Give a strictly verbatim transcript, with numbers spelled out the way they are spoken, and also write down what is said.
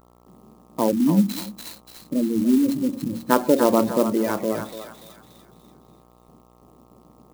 Almenys rellegir les nostres cartes abans d'enviar-les.